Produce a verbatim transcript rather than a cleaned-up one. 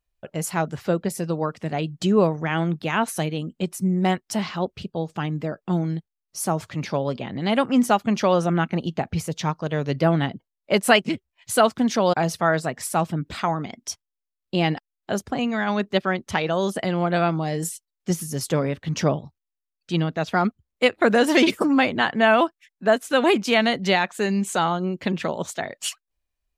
is how the focus of the work that I do around gaslighting, it's meant to help people find their own self-control again. And I don't mean self-control as I'm not going to eat that piece of chocolate or the donut. It's like self-control as far as like self-empowerment. And I was playing around with different titles, and one of them was, This is a Story of Control. Do you know what that's from? It, for those of you who might not know, that's the way Janet Jackson's song Control starts.